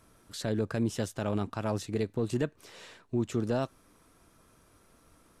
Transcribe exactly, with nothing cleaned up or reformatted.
шайлоо комиссиясы тарабынан каралышы керек болчу деп учурда